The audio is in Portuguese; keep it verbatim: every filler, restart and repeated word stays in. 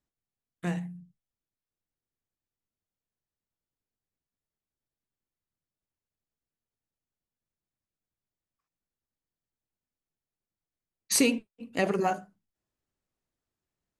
É. Sim, é verdade.